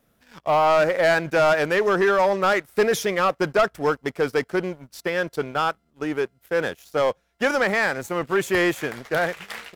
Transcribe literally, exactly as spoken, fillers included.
Uh, and, uh, and they were here all night finishing out the ductwork because they couldn't stand to not leave it finished. So give them a hand and some appreciation, okay?